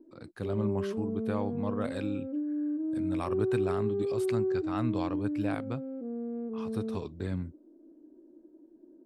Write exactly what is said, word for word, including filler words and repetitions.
الكلام المشهور بتاعه مرة قال ان العربيات اللي عنده دي اصلا كانت عنده عربيات لعبة حاططها قدام